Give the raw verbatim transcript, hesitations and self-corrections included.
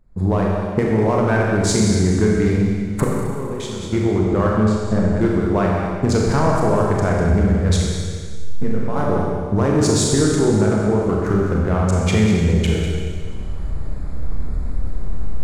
light, it will automatically seem to be a good being. For the correlation of evil with darkness and good with light is a powerful archetype in human history. In the Bible, light is a spiritual metaphor for truth and God's unchanging nature.